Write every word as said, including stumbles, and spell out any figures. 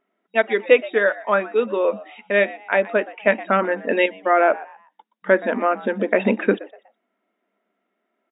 up your picture on Google, and I put Kent Thomas, and they brought up President Monson, but I think